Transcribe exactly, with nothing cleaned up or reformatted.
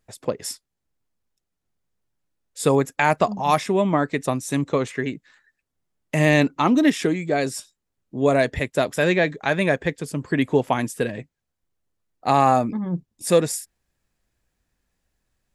place. So it's at the mm-hmm. Oshawa Markets on Simcoe Street. And I'm going to show you guys what I picked up, because I think I I think I picked up some pretty cool finds today. Um, mm-hmm. So to